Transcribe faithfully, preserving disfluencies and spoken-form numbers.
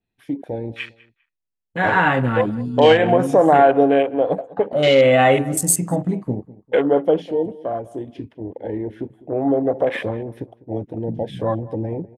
ficante. Ah, não, aí, Ou aí você. emocionado, né? Não. É, aí você se complicou. Eu me apaixono fácil, aí, tipo, aí eu fico com uma, eu me apaixono, eu fico com outra, eu me apaixono também.